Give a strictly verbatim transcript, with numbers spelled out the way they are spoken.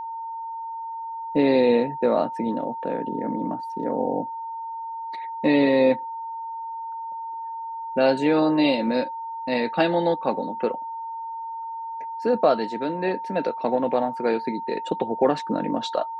えー、では次のお便り読みますよ。えー、ラジオネーム、えー、買い物カゴのプロ。スーパーで自分で詰めたカゴのバランスが良すぎて、ちょっと誇らしくなりました。